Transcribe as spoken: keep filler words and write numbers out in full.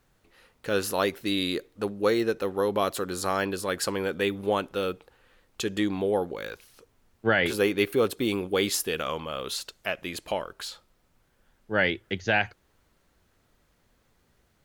because like the the way that the robots are designed is like something that they want the to do more with, right? Because they, they feel it's being wasted almost at these parks, right? Exactly.